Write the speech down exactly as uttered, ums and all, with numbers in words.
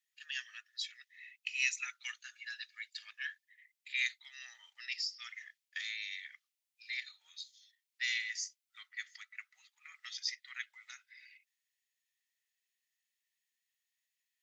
que me llama la atención, que es la corta vida de Brit Turner, que es como una historia eh, lejos de lo que fue Crepúsculo. No sé si tú recuerdas.